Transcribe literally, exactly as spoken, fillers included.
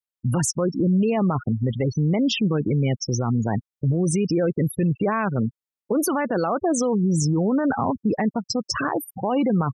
Was wollt ihr mehr machen? Mit welchen Menschen wollt ihr mehr zusammen sein? Wo seht ihr euch in fünf Jahren? Und so weiter. Lauter so Visionen auch, die einfach total Freude machen.